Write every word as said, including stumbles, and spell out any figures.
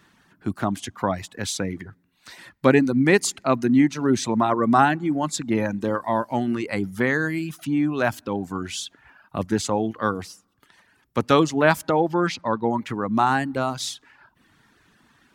who comes to Christ as Savior. But in the midst of the New Jerusalem, I remind you once again, there are only a very few leftovers of this old earth. But those leftovers are going to remind us